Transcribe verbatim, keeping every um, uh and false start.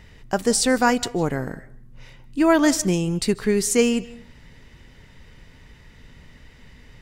of the Servite Order. You're listening to Crusade